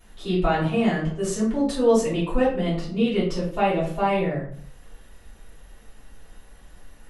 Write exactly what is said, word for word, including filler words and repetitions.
Keep on hand the simple tools and equipment needed to fight a fire.